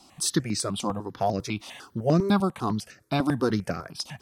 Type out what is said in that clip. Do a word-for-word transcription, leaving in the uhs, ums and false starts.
to be some sort of apology. One never comes. Everybody dies.